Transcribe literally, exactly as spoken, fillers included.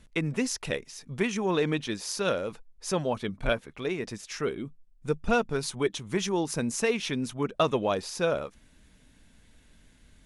In this case, visual images serve, somewhat imperfectly it is true, the purpose which visual sensations would otherwise serve.